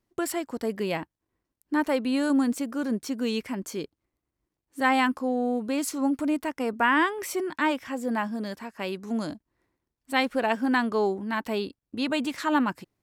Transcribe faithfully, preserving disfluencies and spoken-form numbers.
जेबो सायख'थाय गैया, नाथाय बेयो मोनसे गोरोनथि गैयै खान्थि, जाय आंखौ बै सुबुंफोरनि थाखाय बांसिन आय खाजोना होनो थाखाय बुङो, जायफोरा होनांगौ नाथाय बेबायदि खालामाखै।